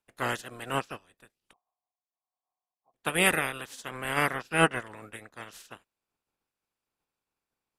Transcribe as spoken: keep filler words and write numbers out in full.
aikaisemmin osoitettu. Mutta vieraillessamme Aaro Söderlundin kanssa